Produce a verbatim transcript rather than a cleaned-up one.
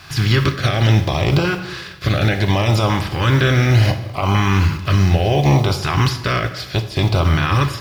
Wir bekamen beide von einer gemeinsamen Freundin am, am Morgen des Samstags, vierzehnten März,